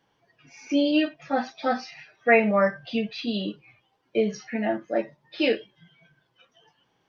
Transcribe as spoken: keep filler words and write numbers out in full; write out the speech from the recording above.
C plus plus framework Qt is pronounced like cute.